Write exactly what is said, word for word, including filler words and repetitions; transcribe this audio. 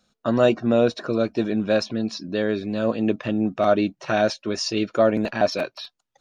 Unlike most collective investments, there is no independent body tasked with safeguarding the assets.